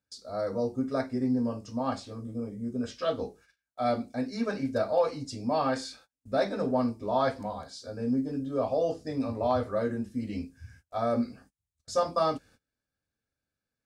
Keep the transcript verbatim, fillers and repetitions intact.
Uh, well, good luck getting them onto mice. You're going you're going to struggle. Um, and even if they are eating mice, they're going to want live mice. And then we're going to do a whole thing on live rodent feeding. Um, sometimes